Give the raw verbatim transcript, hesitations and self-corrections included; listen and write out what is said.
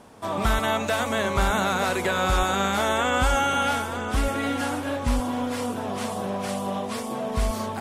منم دم مرگم